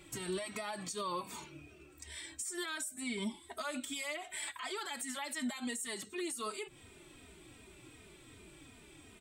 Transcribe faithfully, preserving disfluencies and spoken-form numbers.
the legal job. Seriously, okay? Are you that is writing that message? Please, oh, if